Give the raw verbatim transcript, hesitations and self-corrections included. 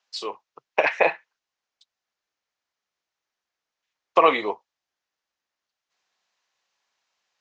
Su. Sono vivo.